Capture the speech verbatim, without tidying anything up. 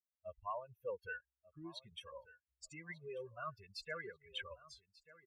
A pollen filter. A cruise control. Steering wheel mounted stereo controls.